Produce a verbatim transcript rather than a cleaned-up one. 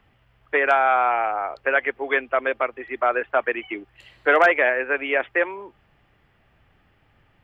per a, per a que puguen també participar d'aquest aperitiu. Però vaja, és a dir, estem